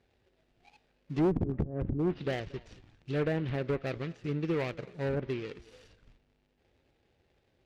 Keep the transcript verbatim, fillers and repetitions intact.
These would have leached acids, lead and hydrocarbons into the water over the years.